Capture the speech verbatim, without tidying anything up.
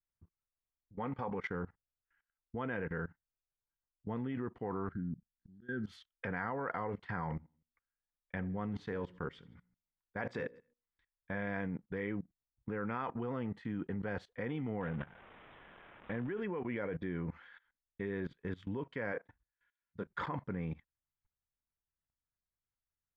one publisher, one editor, one lead reporter who lives an hour out of town, and one salesperson. That's it. And they, they're not willing to invest any more in that. And really what we got to do is, is look at the company